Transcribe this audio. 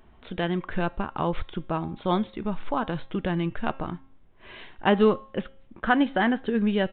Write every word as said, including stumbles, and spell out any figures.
zu deinem Körper aufzubauen. Sonst überforderst du deinen Körper. Also es kann nicht sein, dass du irgendwie